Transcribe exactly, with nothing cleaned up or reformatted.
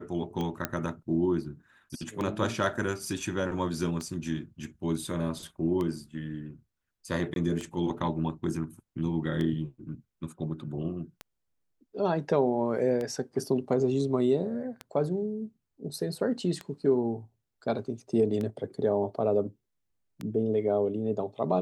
colocar cada coisa. Sim. Tipo, na tua chácara, vocês tiveram uma visão assim de, de posicionar as coisas, de se arrependeram de colocar alguma coisa no lugar e não ficou muito bom. Ah, então, é, essa questão do paisagismo aí é quase um, um senso artístico que o cara tem que ter ali, né, para criar uma parada bem legal ali, né, dá um trabalho